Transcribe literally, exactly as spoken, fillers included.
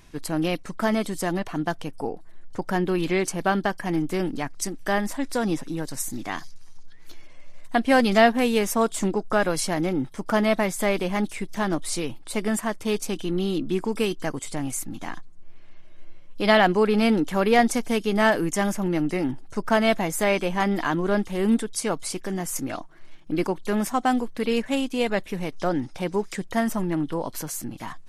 요청에 북한의 주장을 반박했고 북한도 이를 재반박하는 등 약간 설전이 이어졌습니다. 한편 이날 회의에서 중국과 러시아는 북한의 발사에 대한 규탄 없이 최근 사태의 책임이 미국에 있다고 주장했습니다. 이날 안보리는 결의안 채택이나 의장 성명 등 북한의 발사에 대한 아무런 대응 조치 없이 끝났으며 미국 등 서방국들이 회의 뒤에 발표했던 대북 규탄 성명도 없었습니다.